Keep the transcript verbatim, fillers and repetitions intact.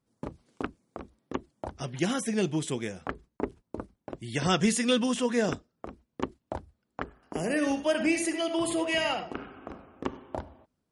अब यहां signal boost हो गया, यहां भी सिग्नल बूस्ट हो गया, अरे ऊपर भी सिग्नल बूस्ट हो गया।